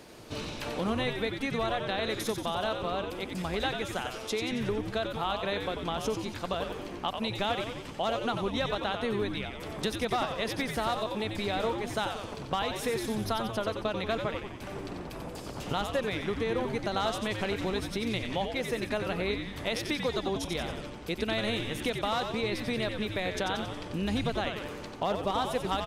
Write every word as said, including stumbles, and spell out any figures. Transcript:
उन्होंने एक व्यक्ति द्वारा डायल एक सौ बारह पर एक महिला के साथ चेन लूटकर भाग रहे बदमाशों की खबर अपनी गाड़ी और अपना हुलिया बताते हुए दिया, जिसके बाद एसपी साहब अपने पीआरओ के साथ बाइक से सुनसान सड़क पर निकल पड़े। रास्ते में लुटेरों की तलाश में खड़ी पुलिस टीम ने मौके से निकल रहे एसपी को दबोच लिया। इतना ही नहीं, इसके बाद भी एसपी ने अपनी पहचान नहीं बताई और वहां से भाग